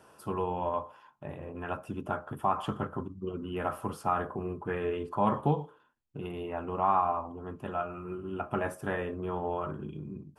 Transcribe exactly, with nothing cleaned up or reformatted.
solo eh, nell'attività che faccio perché ho bisogno di rafforzare comunque il corpo e allora ovviamente la, la palestra è il mio, il-